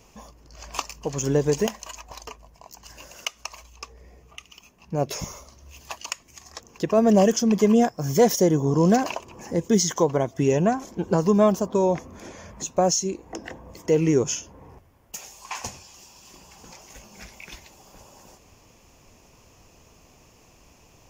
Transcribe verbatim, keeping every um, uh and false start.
όπως βλέπετε. Να το. Και πάμε να ρίξουμε και μια δεύτερη γουρούνα, επίσης κόμπρα πι ένα, να δούμε αν θα το σπάσει τελείως.